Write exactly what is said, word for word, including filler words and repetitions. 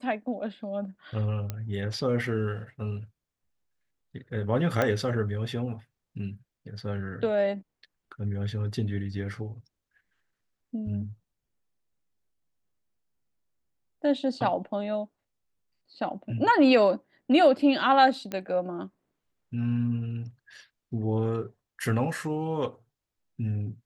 他跟我说的。嗯，也算是，嗯，呃，王俊凯也算是明星吧，嗯，也算是对，跟明星近距离接触，嗯，嗯，但是啊，小朋友，小朋友，嗯那你有你有听阿拉西的歌吗？嗯，我只能说，嗯。